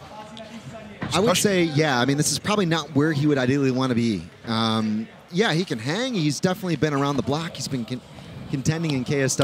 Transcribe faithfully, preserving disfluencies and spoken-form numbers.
I would say, yeah, I mean, this is probably not where he would ideally want to be. Um, yeah, he can hang. He's definitely been around the block. He's been con contending in K S W